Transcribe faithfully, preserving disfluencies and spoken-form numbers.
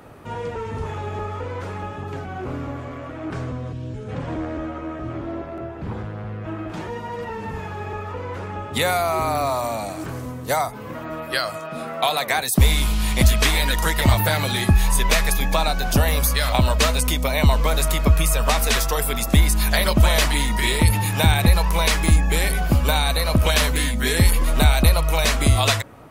Yeah, yeah, yeah. All I got is me, and G B and the creek in my family. Sit back as we plot out the dreams. Yeah. I'm my brother's keeper, and my brothers keep a peace and route to destroy for these beasts. Ain't no plan B, big. Nah, it ain't no plan B, big. Nah, it ain't no plan B, big. Nah, it ain't no plan B. All I